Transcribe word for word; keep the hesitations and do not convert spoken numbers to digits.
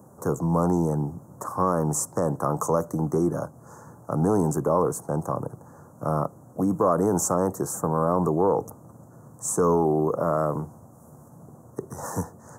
of money and time spent on collecting data, uh, millions of dollars spent on it. Uh, we brought in scientists from around the world. So um,